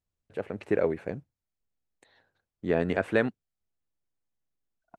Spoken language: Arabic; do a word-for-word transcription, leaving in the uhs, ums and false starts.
افلام كتير قوي، فاهم؟ يعني افلام.